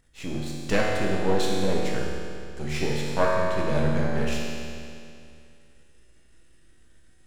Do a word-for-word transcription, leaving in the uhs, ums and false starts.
She was deaf to the voice of nature, though she has hearkened to that of ambition.